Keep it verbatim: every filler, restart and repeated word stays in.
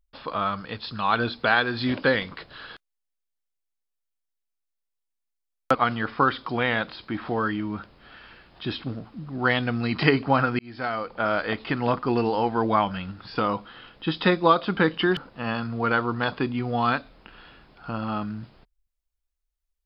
Um, it's not as bad as you think. But on your first glance, before you just randomly take one of these out, uh, it can look a little overwhelming. So just take lots of pictures and whatever method you want. Um,